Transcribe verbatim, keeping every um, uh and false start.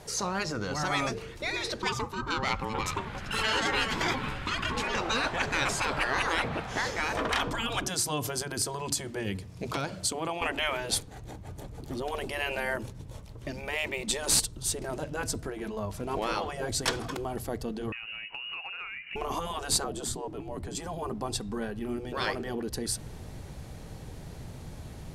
size of this. Wow. I mean, the, you used to play some football back in the day. I mean, you can turn a map with that sucker. All right, I got it. The problem with this loaf is that it's a little too big. Okay. So what I want to do is, is I want to get in there and maybe just, see now that, that's a pretty good loaf. And I'm wow. probably actually, as a matter of fact, I'll do it. I'm going to hollow this out just a little bit more because you don't want a bunch of bread. You know what I mean? Right. You want to be able to taste it.